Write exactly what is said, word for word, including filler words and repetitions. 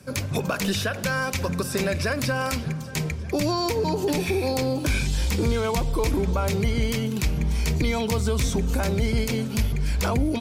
Ubakishata kwako sina janja. Uhuhuhu. Niwe wako rubani, niongoze usukani na